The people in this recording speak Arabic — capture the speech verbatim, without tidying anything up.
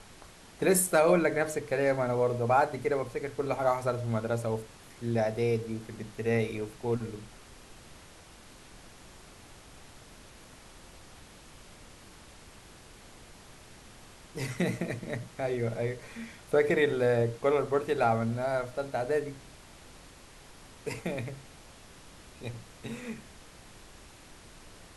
كنت لسه اقول لك نفس الكلام. انا برضه بعد كده بفتكر كل حاجه حصلت في المدرسه وفي الاعدادي وفي الابتدائي وفي كله. ايوه ايوه. فاكر الكولر بورتي اللي عملناها في ثالثه اعدادي؟